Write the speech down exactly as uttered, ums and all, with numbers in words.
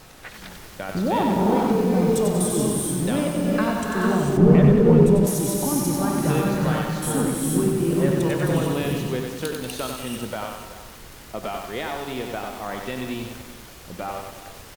That's it. One talks to red act one. Everyone talks on divide that. Everyone lives with certain assumptions about about reality, about our identity, about